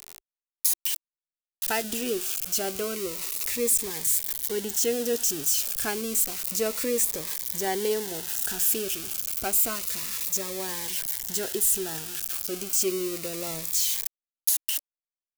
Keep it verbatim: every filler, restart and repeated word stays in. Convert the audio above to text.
Padri, jadolo, Krismas, odiechieng jotich, kanisa, jokristo, jalemo, kafiri, pasaka, jawar, jo-Islam, odiechieng yudo loch.